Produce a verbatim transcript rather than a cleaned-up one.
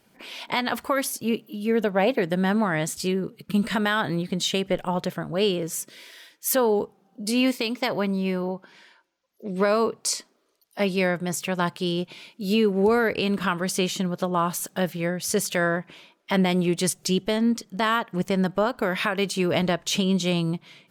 And of course, you, you're the writer, the memoirist. You can come out and you can shape it all different ways. So do you think that when you wrote A Year of Mister Lucky, you were in conversation with the loss of your sister, and then you just deepened that within the book? Or how did you end up changing